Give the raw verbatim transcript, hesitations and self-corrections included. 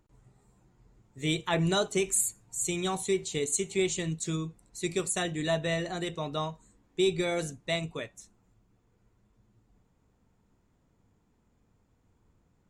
The Hypnotics signe ensuite chez Situation two, succursale du label indépendant Beggars Banquet.